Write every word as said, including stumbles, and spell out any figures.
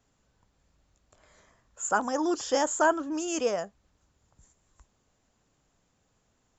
самый лучший асан в мире